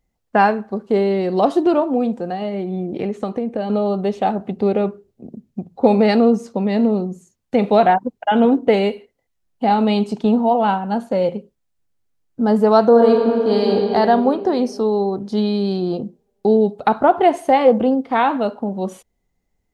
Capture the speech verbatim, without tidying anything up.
sabe? Porque Lost durou muito, né? E eles estão tentando deixar a ruptura com menos, com menos temporadas para não ter realmente que enrolar na série. Mas eu adorei porque era muito isso de o, a própria série brincava com você.